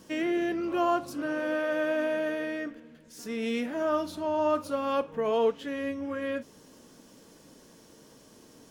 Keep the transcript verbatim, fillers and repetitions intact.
In God's name, see hell's hordes approaching with